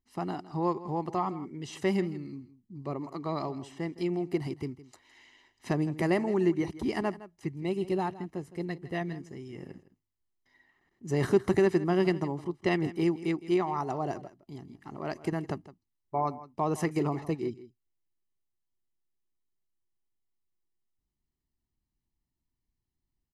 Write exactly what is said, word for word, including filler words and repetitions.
فانا هو هو طبعا مش فاهم برمجه او مش فاهم ايه ممكن هيتم. فمن كلامه واللي بيحكيه انا في دماغي كده، عارف انت كأنك بتعمل زي زي خطه كده في دماغك، انت المفروض تعمل ايه وايه وايه وعلى ورق بقى، يعني على ورق كده انت بقعد بقعد اسجل هو محتاج ايه.